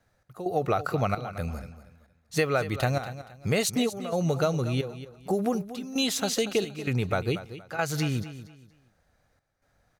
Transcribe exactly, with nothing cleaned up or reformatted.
खौ अब्ला खोमाना लादोंमोन जेब्ला बिथाङा मेचनि उनाव मोगा-मोगियाव गुबुन टीमनि सासे गेलेगिरिनि बागै गाज्रि